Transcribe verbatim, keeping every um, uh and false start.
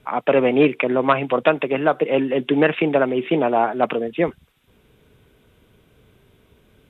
a prevenir, que es lo más importante, que es la, el, el primer fin de la medicina, la, la prevención.